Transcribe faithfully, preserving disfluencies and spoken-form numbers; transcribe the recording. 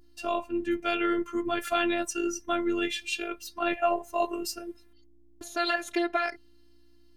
myself and do better, improve my finances, my relationships, my health, all those things. So let's go back